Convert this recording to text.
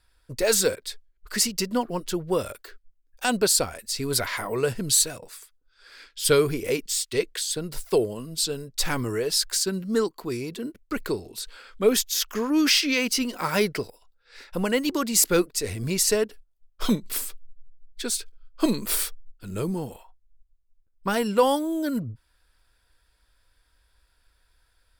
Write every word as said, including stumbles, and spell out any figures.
Desert, because he did not want to work, and besides he was a howler himself. So he ate sticks and thorns and tamarisks and milkweed and prickles, most excruciating idle, and when anybody spoke to him he said, "Humph," just humph, and no more. My long and